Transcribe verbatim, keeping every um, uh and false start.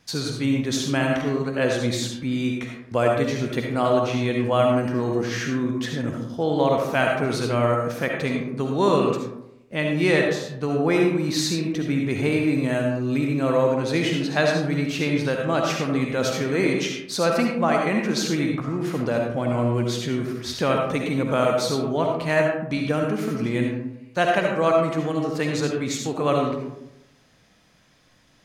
This is being dismantled as we speak by digital technology, environmental overshoot, and a whole lot of factors that are affecting the world. And yet, the way we seem to be behaving and leading our organizations hasn't really changed that much from the industrial age. So I think my interest really grew from that point onwards to start thinking about, so what can be done differently? And that kind of brought me to one of the things that we spoke about a little